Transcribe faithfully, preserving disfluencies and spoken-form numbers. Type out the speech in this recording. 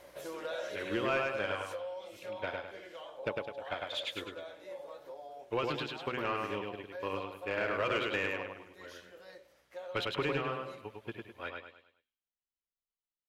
They realized now that that was perhaps true. It wasn't just putting on the ill-fitting clothes that Dad or others may have wanted to wear. It was putting on the ill-fitting life.